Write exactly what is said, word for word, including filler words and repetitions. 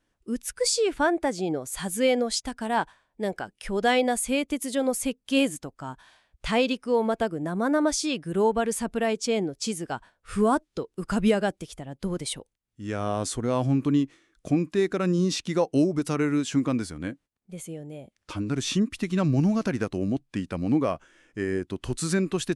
美しいファンタジーの梢の下からなんか巨大な製鉄所の設計図とか大陸をまたぐ生々しいグローバルサプライチェーンの地図がふわっと浮かび上がってきたらどうでしょう。いやー、それは本当に根底から認識が覆うべされる瞬間ですよね。ですよね。単なる神秘的な物語だと思っていたものが、えーと、突然として